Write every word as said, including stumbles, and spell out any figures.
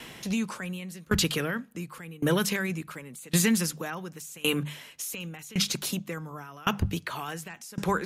to the Ukrainians in particular, the Ukrainian military, the Ukrainian citizens as well, with the same same message to keep their morale up, because that support